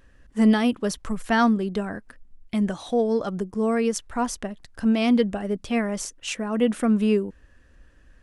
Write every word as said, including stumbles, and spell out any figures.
The night was profoundly dark, and the whole of the glorious prospect commanded by the terrace shrouded from view.